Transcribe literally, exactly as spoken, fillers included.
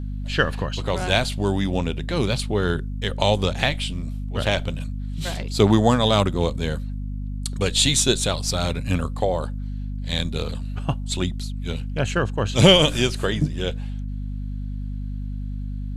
Sure, of course. Because right. that's where we wanted to go. That's where it, all the action was right. happening. Right. So we weren't allowed to go up there. But she sits outside in her car and uh, sleeps. Yeah. Yeah, sure, of course. It's crazy, yeah.